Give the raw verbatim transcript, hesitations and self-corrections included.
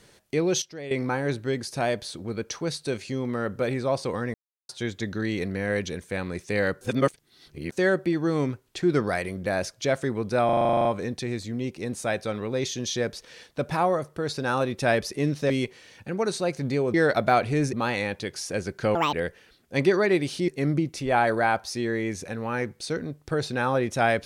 illustrating Myers-Briggs types with a twist of humor, but he's also earning a master's degree in marriage and family therapy. Therapy room to the writing desk. Jeffrey will delve into his unique insights on relationships, the power of personality types in therapy, and what it's like to deal with fear about his my antics as a co-writer. And get ready to hear M B T I rap series and why certain personality types